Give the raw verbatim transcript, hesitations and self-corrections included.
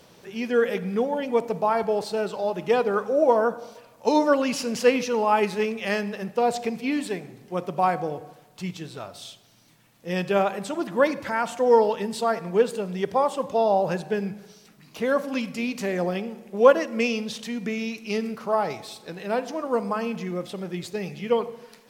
either ignoring what the Bible says altogether or overly sensationalizing and, and thus confusing what the Bible teaches us. And, uh, and so with great pastoral insight and wisdom, the Apostle Paul has been carefully detailing what it means to be in Christ. And, and I just want to remind you of some of these things. You don't